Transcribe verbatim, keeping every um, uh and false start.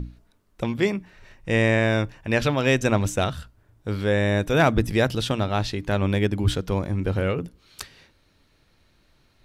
אתה מבין? אני עכשיו מראה את זה למסך, ואתה יודע, בתביעת לשון הרע שהייתה לו נגד גרושתו אמבר הרד,